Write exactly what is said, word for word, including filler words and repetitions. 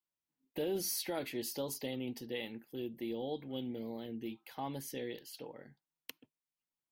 Those structures still standing today include the old windmill and the commissariat store.